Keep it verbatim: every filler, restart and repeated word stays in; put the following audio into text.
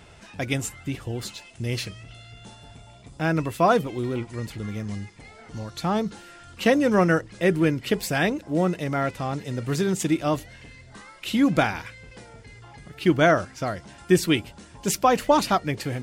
against the host nation. And number five, but we will run through them again one more time. Kenyan runner Edwin Kipsang won a marathon in the Brazilian city of Cuba, or Cuba, sorry, this week, despite what happening to him